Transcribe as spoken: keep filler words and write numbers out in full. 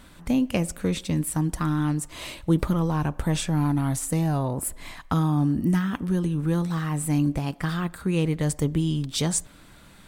I think as Christians, sometimes we put a lot of pressure on ourselves, um, not really realizing that God created us to be just